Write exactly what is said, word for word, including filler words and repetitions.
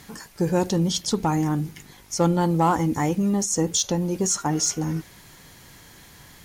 gehörte nicht zu Bayern, sondern war ein eigenes selbstständiges Reichsland.